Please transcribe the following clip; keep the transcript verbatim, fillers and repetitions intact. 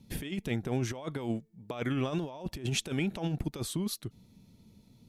feita, então joga o barulho lá no alto e a gente também toma um puta susto.